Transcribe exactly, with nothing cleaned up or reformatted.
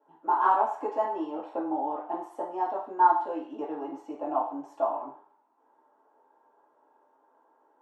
Mae aros gyda ni wrth y môr yn syniad ofnadwy i rywun sydd yn ofn storm.